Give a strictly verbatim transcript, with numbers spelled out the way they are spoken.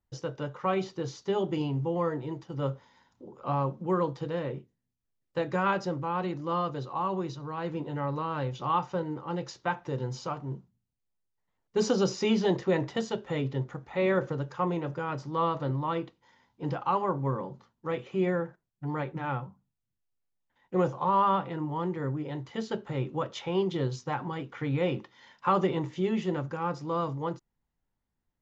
that the Christ is still being born into the uh, world today, that God's embodied love is always arriving in our lives, often unexpected and sudden. This is a season to anticipate and prepare for the coming of God's love and light into our world, right here and right now. And with awe and wonder, we anticipate what changes that might create, how the infusion of God's love once